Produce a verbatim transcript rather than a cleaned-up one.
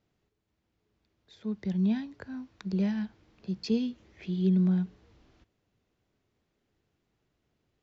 супернянька для детей фильмы